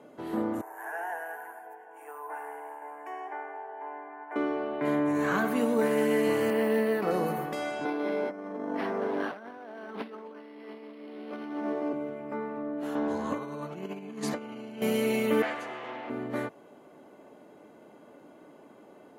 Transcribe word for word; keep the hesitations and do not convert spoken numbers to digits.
Have you ever, Holy Spirit?